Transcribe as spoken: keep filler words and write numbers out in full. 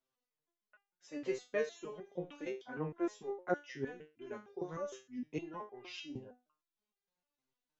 Cette espèce se rencontrait à l'emplacement actuel de la province du Henan en Chine.